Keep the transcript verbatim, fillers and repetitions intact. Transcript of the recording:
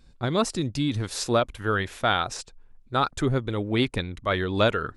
I must indeed have slept very fast, not to have been awakened by your letter.